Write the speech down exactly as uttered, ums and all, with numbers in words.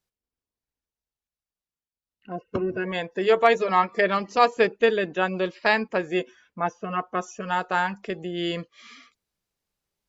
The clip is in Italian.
Assolutamente. Io poi sono anche, non so se te leggendo il fantasy, ma sono appassionata anche di